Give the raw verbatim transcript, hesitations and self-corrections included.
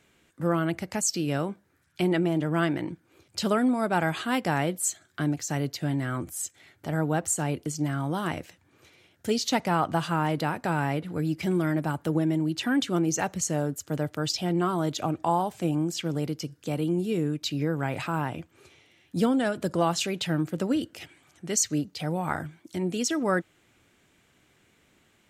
Veronica Castillo, and Amanda Ryman. To learn more about our High Guides, I'm excited to announce that our website is now live. Please check out the high dot guide, where you can learn about the women we turn to on these episodes for their firsthand knowledge on all things related to getting you to your right high. You'll note the glossary term for the week. This week, terroir. And these are words